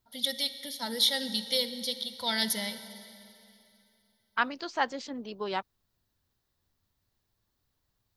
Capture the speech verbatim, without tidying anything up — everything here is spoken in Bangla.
আপনি যদি একটু সাজেশন দিতেন যে কি করা যায়। আমি তো সাজেশন দিবই।